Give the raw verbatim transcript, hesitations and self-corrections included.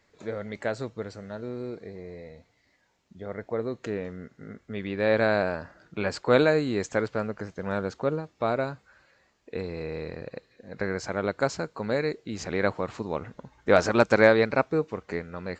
Yo, en mi caso personal, eh, yo recuerdo que m- mi vida era la escuela y estar esperando que se terminara la escuela para eh, regresar a la casa, comer y salir a jugar fútbol, ¿no? Iba a hacer la tarea bien rápido porque no me